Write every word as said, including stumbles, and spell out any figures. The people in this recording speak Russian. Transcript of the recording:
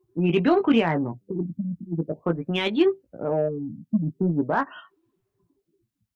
не ребенку реально, подходит не один, да,